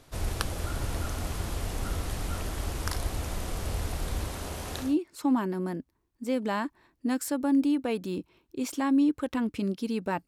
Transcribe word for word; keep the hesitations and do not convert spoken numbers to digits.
नि समानोमोन, जेब्ला नक्शबन्दी बायदि इस्लामी फोथांफिनगिरिबाद